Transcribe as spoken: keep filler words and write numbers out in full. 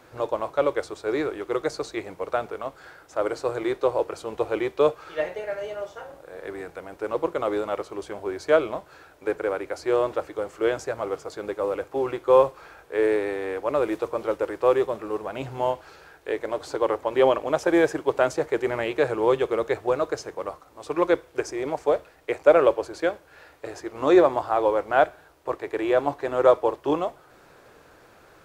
no conozca lo que ha sucedido. Yo creo que eso sí es importante, ¿no? Saber esos delitos o presuntos delitos. ¿Y la gente de Granadilla no lo sabe? Eh, evidentemente no, porque no ha habido una resolución judicial, ¿no? De prevaricación, tráfico de influencias, malversación de caudales públicos, eh, bueno, delitos contra el territorio, contra el urbanismo, eh, que no se correspondía. Bueno, una serie de circunstancias que tienen ahí que desde luego yo creo que es bueno que se conozcan. Nosotros lo que decidimos fue estar en la oposición, es decir, no íbamos a gobernar porque creíamos que no era oportuno